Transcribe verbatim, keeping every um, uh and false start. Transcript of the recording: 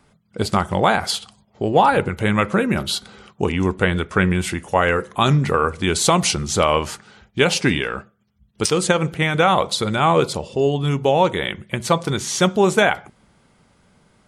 it's not going to last. Well, why? I've been paying my premiums. Well, you were paying the premiums required under the assumptions of yesteryear, but those haven't panned out. So now it's a whole new ballgame. And something as simple as that,